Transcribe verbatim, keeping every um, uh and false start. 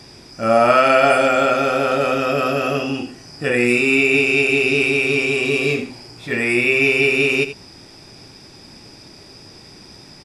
Om Shri Shri